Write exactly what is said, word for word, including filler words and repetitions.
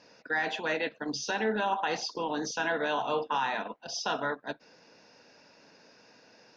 Graduated from Centerville High School in Centerville, Ohio, a suburb of